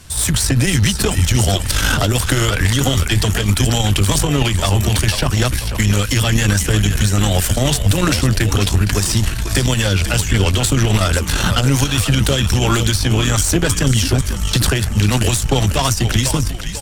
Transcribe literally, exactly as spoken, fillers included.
succédé huit heures durant. Alors que l'Iran est en pleine tourmente, Vincent Nourri a rencontré Sharia, une Iranienne installée depuis un an en France, dans le Choletais pour être plus précis. Témoignage à suivre dans ce journal. Un nouveau défi de taille pour le de Sévrien Sébastien Bichon, titré de nombreux sports en paracyclisme.